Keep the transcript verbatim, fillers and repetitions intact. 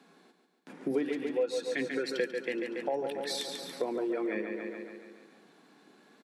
Willie was interested in politics from a young age.